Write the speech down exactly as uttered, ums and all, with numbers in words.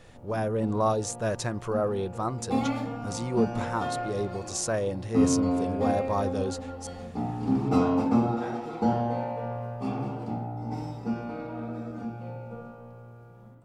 Wherein lies their temporary advantage, as you would perhaps be able to say and hear something whereby those